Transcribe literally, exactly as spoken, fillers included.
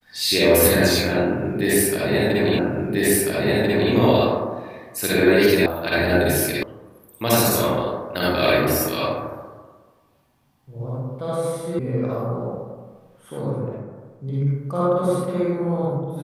幸せな時間ですかね。でも、ですかね。でも今は、それができてあれなんですけど、マサさんは何かありますか？私、あの、そうですね。日課としているもの